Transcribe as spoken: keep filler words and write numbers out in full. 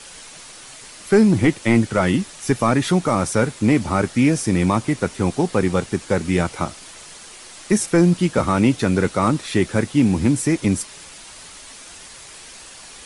Film hit and try सिफारिशों का असर ने भारतीय सिनेमा के तथ्यों को परिवर्तित कर दिया था। इस फिल्म की कहानी चंद्रकांत शेखर की मुहिम से इंस्पायर